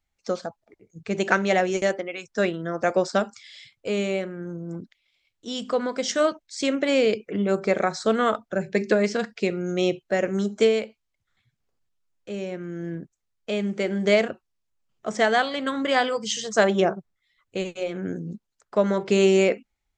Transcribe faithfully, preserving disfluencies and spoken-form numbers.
o sea, que te cambia la vida tener esto y no otra cosa. Eh, y como que yo siempre lo que razono respecto a eso es que me permite em, entender, o sea, darle nombre a algo que yo ya sabía. Em, como que